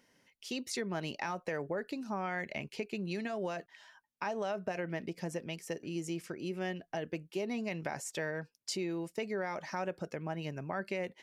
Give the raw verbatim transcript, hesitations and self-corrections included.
keeps your money out there working hard and kicking you know what. I love Betterment because it makes it easy for even a beginning investor to figure out how to put their money in the market,